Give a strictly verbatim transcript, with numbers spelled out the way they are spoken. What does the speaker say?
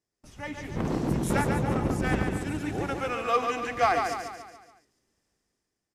Exactly what I'm saying. As soon as we put a bit of load into Geist.